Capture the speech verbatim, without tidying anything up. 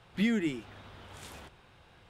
beauty.